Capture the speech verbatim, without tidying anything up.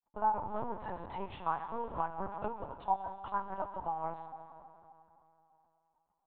Without a moment's hesitation, I hurled my grip over the tall, clambered up the bars.